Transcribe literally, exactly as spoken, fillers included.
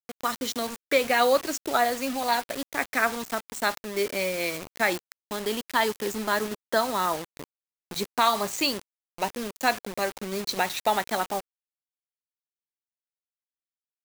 quarto de novo, pegar outras toalhas, enrolava e tacava no sapo, o sapo é, cair. Quando ele caiu, fez um barulho tão alto, de palma assim, batendo, sabe como quando a gente bate palma, aquela palma